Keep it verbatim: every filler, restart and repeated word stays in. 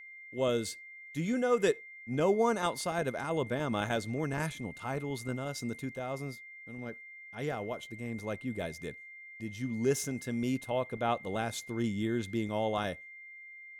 was, do you know that no one outside of Alabama has more national titles than us in the two thousands? And I'm like, oh, yeah, I watched the games like you guys did. Did you listen to me talk about the last three years being all I